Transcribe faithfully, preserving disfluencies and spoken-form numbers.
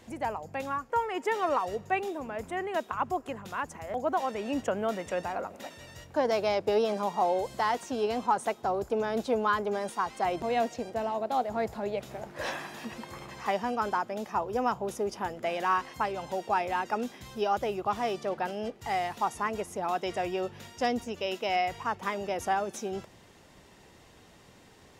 呢就係溜冰啦。當你將個溜冰同埋將呢個打波結合埋一齊咧，我覺得我哋已經盡咗我哋最大嘅能力。佢哋嘅表現好好，第一次已經學識到點樣轉彎、點樣剎掣，好有潛質啦！我覺得我哋可以退役㗎啦。喺香港打冰球，因為好少場地啦，費用好貴啦。咁而我哋如果係做緊誒、呃、學生嘅時候，我哋就要將自己嘅 part time 嘅所有錢。